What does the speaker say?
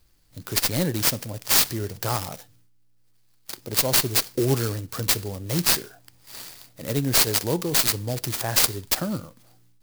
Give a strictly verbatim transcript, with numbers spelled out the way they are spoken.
In Christianity, something like the Spirit of God. But it's also this ordering principle in nature. And Edinger says logos is a multifaceted term.